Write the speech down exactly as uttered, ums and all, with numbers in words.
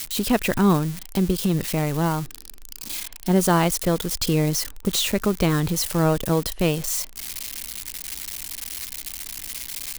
She kept her own, and became it very well. And his eyes filled with tears, which trickled down his furrowed old face.